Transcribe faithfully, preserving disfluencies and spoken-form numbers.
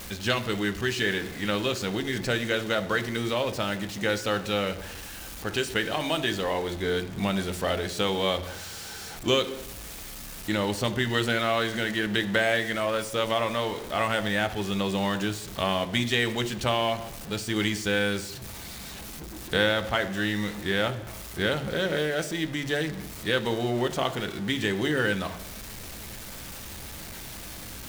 It's jumping. We appreciate it. You know, listen, we need to tell you guys we got breaking news all the time. Get you guys start uh, participating. Oh, Mondays are always good. Mondays and Fridays. So, uh, look, you know, some people are saying, oh, he's going to get a big bag and all that stuff. I don't know. I don't have any apples in those oranges. Uh, B J in Wichita, let's see what he says. Yeah, pipe dream. Yeah, yeah, yeah, yeah I see you, B J. Yeah, but we're, we're talking to B J. We are in the